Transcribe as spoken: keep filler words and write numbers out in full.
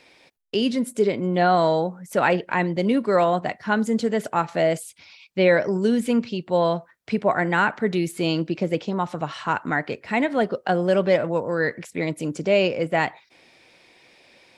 agents didn't know. So I, I'm the new girl that comes into this office. They're losing people. People are not producing because they came off of a hot market. Kind of like a little bit of what we're experiencing today is that